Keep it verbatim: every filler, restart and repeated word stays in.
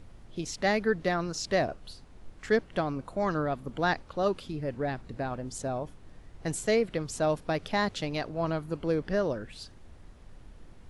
He staggered down the steps, tripped on the corner of the black cloak he had wrapped about himself, and saved himself by catching at one of the blue pillars.